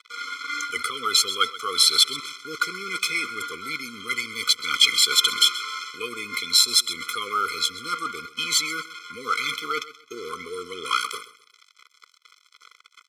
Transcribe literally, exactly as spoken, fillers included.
The Color Select Pro system will communicate with the leading ready-mix batching systems. Loading consistent color has never been easier, more accurate, or more reliable.